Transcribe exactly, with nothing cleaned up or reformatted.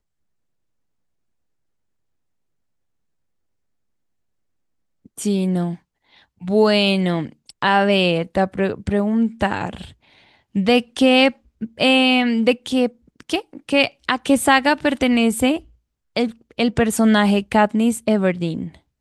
Sí, no. Bueno, a ver, te voy a pre- preguntar, ¿de qué, em, de qué, qué, qué, a qué saga pertenece el, el personaje Katniss Everdeen?